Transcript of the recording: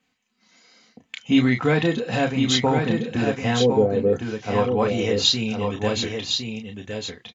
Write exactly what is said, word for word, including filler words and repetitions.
He regretted having he spoken regretted to the camel driver about what he had seen in the desert.